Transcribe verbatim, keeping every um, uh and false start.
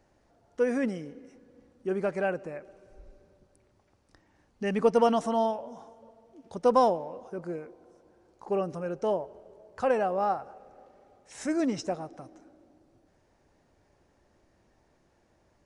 というふうに呼びかけられて、で御言葉のその言葉をよく心に留めると、彼らはすぐに従ったと。